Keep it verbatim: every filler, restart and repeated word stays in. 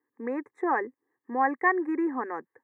ᱢᱮᱰᱪᱚᱞ ᱢᱚᱞᱠᱟᱱᱜᱤᱨᱤ ᱦᱚᱱᱚᱛ।